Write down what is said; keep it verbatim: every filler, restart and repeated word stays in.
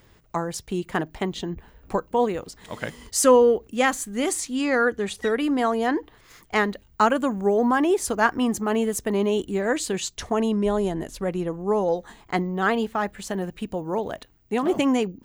R S P kind of pension portfolios. Okay. So yes, this year there's thirty million dollars, and out of the roll money, so that means money that's been in eight years, there's twenty million dollars that's ready to roll, and ninety-five percent of the people roll it. The only oh. thing they